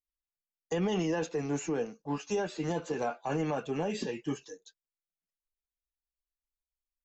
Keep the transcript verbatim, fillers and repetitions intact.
Hemen idazten duzuen guztia sinatzera animatu nahi zaituztet.